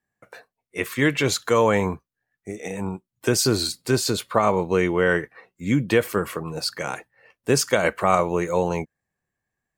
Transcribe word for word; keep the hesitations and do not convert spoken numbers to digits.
if you're just going, and this is this is probably where you differ from this guy. This guy probably only